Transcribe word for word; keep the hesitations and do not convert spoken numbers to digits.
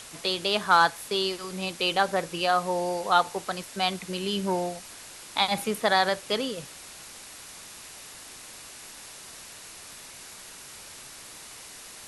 टेढ़े हाथ से उन्हें टेढ़ा कर दिया हो, आपको पनिशमेंट मिली हो, ऐसी शरारत करी है?